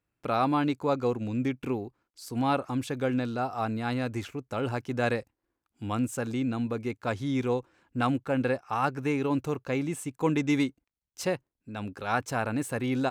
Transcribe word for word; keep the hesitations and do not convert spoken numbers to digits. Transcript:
ಪ್ರಾಮಾಣಿಕ್ವಾಗ್ ಅವ್ರ್ ಮುಂದಿಟ್ರೂ ಸುಮಾರ್ ಅಂಶಗಳ್ನೆಲ್ಲ ಆ ನ್ಯಾಯಾಧೀಶ್ರು ತಳ್ಳ್ಹಾಕಿದಾರೆ. ಮನ್ಸಲ್ಲಿ ನಮ್ ಬಗ್ಗೆ ಕಹಿ ಇರೋ, ನಮ್ಕಂಡ್ರೆ ಆಗ್ದೇ ಇರೋಂಥೋರ್ ಕೈಲಿ ಸಿಕ್ಕೊಂಡಿದೀವಿ. ಛೇ, ನಮ್ ಗ್ರಾಚಾರನೇ ಸರಿಯಿಲ್ಲ.